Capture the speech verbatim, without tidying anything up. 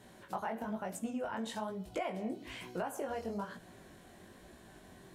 auch einfach noch als Video anschauen, denn was wir heute machen,